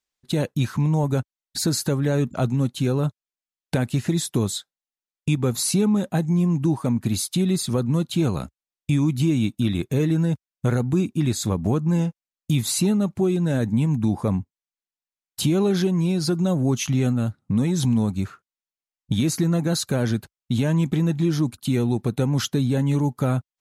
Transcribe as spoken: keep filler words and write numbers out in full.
хотя их много, составляют одно тело, так и Христос. Ибо все мы одним духом крестились в одно тело, иудеи или эллины, рабы или свободные, и все напоены одним духом. Тело же не из одного члена, но из многих. Если нога скажет: «Я не принадлежу к телу, потому что я не рука,